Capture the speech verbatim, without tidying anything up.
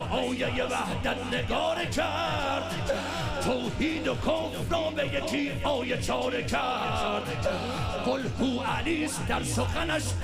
های وحدت نگار کرد، توحید و کفر را به یکی آیه چاره کرد. قل هو علیست در سخنش